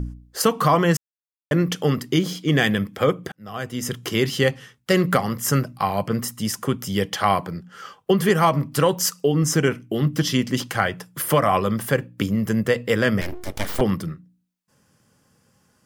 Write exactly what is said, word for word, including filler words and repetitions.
So kam es, Bernd und ich in einem Pub nahe dieser Kirche den ganzen Abend diskutiert haben. Und wir haben trotz unserer Unterschiedlichkeit vor allem verbindende Elemente gefunden.